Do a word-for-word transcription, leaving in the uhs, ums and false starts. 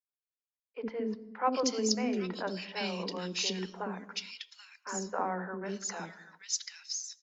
It is probably it is made, of, shell, made of shell or jade plaques, as are her wrist cuffs.